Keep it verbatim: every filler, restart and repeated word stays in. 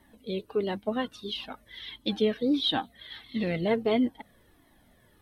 et collaboratif et dirige le label